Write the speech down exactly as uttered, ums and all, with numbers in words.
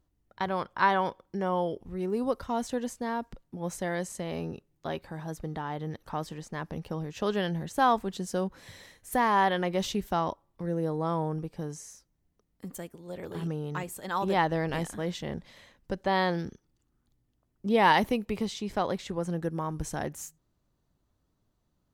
I don't I don't know really what caused her to snap. Well, Sarah's saying like her husband died and it caused her to snap and kill her children and herself, which is so sad. And I guess she felt really alone because it's like literally I mean ice- and all the, yeah they're in yeah. isolation. But then yeah I think because she felt like she wasn't a good mom besides